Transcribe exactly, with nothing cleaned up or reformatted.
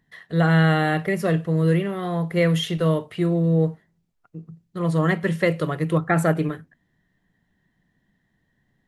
La, che ne so, il pomodorino che è uscito più, non lo so, non è perfetto, ma che tu a casa ti... ma-